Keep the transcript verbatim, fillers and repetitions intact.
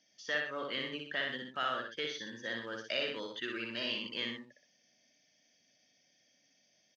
several independent politicians and was able to remain in